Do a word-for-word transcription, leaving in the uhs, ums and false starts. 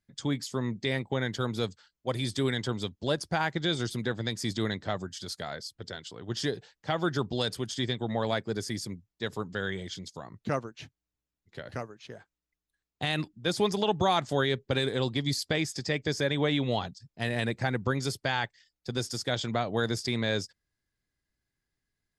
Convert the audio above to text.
tweaks from Dan Quinn in terms of what he's doing in terms of blitz packages, or some different things he's doing in coverage disguise potentially? Which coverage or blitz, which do you think we're more likely to see some different variations from? Coverage. Okay. Coverage. Yeah. And this one's a little broad for you, but it, it'll give you space to take this any way you want. And, and it kind of brings us back to this discussion about where this team is.